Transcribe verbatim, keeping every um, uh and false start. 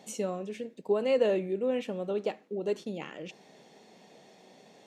行，就是国内的舆论什么都压捂得挺严实。